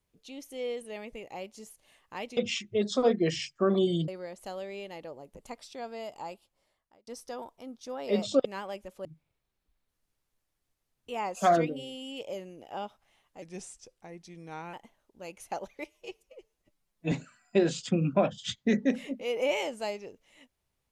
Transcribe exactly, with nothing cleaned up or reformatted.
juices and everything. I just I do. It's, it's like a stringy flavor of celery, and I don't like the texture of it. I I just don't enjoy it. It's like, not like the flavor. Yeah, it's stringy of. and oh, I just I do not like celery. It's too much. It is. I just